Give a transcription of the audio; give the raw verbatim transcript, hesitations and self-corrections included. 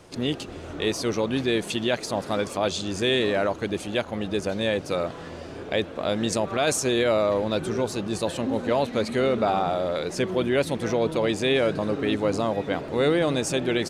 techniques. Et c'est aujourd'hui des filières qui sont en train d'être fragilisées, et alors que des filières qui ont mis des années à être, à être mises en place. Et euh, on a toujours cette distorsion de concurrence parce que bah, ces produits-là sont toujours autorisés dans nos pays voisins européens. Oui, oui, on essaye de l'exporter.